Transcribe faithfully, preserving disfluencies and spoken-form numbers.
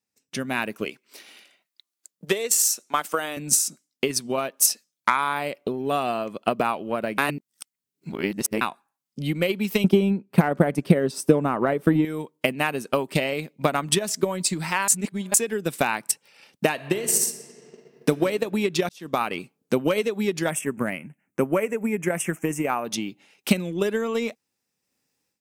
dramatically. This, my friends, is what I love about what I and now. You may be thinking chiropractic care is still not right for you, and that is okay, but I'm just going to have to consider the fact that this, the way that we adjust your body, the way that we address your brain, the way that we address your physiology can literally